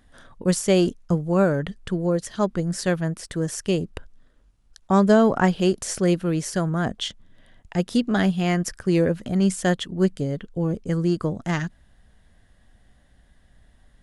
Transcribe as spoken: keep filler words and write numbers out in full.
or say a word towards helping servants to escape. Although I hate slavery so much, I keep my hands clear of any such wicked or illegal act.